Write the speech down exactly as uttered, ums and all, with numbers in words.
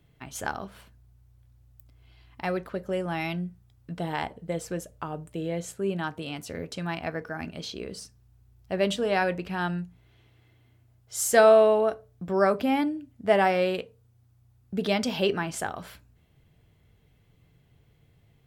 myself. I would quickly learn that this was obviously not the answer to my ever-growing issues. Eventually, I would become so broken that I began to hate myself.